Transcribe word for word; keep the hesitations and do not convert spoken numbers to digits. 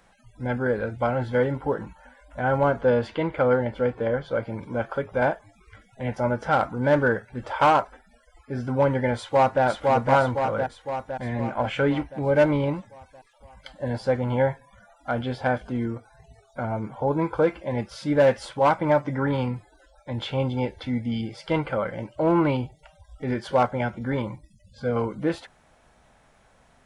Remember, it, the bottom is very important. And I want the skin color, and it's right there, so I can left click that, and it's on the top. Remember, the top is the one you're going to swap out for the bottom color. And I'll show you what I mean in a second here. I just have to um, hold and click, and it's see that it's swapping out the green and changing it to the skin color, and only is it swapping out the green. So this